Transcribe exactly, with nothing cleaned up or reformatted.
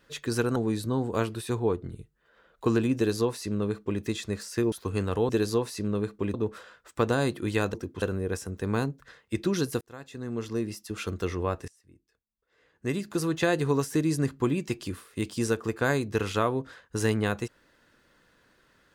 знову і знову аж до сьогодні, коли лідери зовсім нових політичних сил, слуги народу, лідери зовсім нових політиків впадають у яд типу ресентимент і тужать за втраченою можливістю шантажувати світ. Нерідко звучать голоси різних політиків, які закликають державу зайнятися